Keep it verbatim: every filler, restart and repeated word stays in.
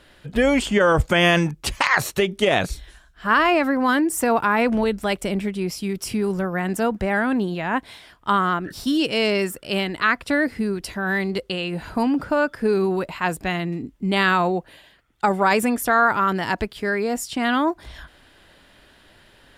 Introduce your fantastic guest. Hi, everyone. So I would like to introduce you to Lorenzo Baronilla. Um, he is an actor who turned a home cook who has been now a rising star on the Epicurious channel.